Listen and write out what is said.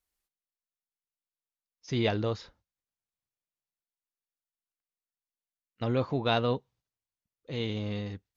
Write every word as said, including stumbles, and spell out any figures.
Sí, al dos. No lo he jugado, eh,